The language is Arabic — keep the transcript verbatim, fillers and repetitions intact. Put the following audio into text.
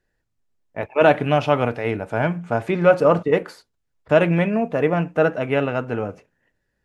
اعتبرها كأنها شجرة عيلة، فاهم؟ ففي دلوقتي ار تي اكس خارج منه تقريبا ثلاث اجيال لغاية دلوقتي.